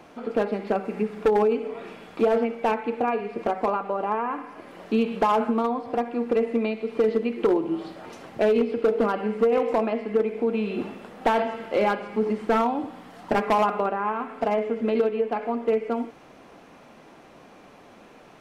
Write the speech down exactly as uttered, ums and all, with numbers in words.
que a gente já se dispôs, e a gente está aqui para isso, para colaborar e dar as mãos para que o crescimento seja de todos. É isso que eu tenho a dizer. O comércio de Oricuri está à disposição para colaborar, para essas melhorias aconteçam